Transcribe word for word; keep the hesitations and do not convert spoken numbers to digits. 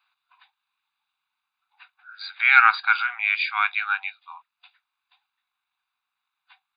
сбер расскажи мне еще один анекдот.